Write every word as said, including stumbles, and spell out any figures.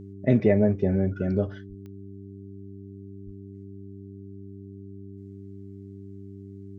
Entiendo, entiendo, entiendo.